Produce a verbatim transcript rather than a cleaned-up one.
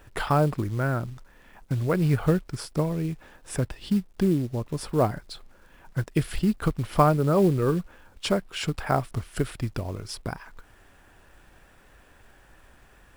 kindly man, and when he heard the story, said he'd do what was right, and if he couldn't find an owner, Jack should have the fifty dollars back.